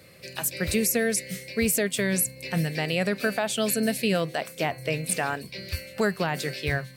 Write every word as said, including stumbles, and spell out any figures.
as producers, researchers, and the many other professionals in the field that get things done. We're glad you're here.